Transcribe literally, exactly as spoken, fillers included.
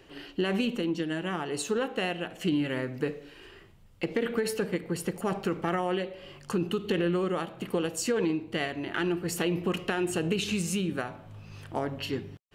la vita in generale sulla terra finirebbe. È per questo che queste quattro parole, con tutte le loro articolazioni interne, hanno questa importanza decisiva oggi.